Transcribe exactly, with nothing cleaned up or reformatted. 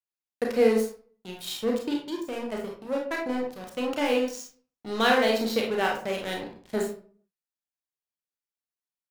because you should be eating as if you were pregnant, just in case. My relationship with that statement has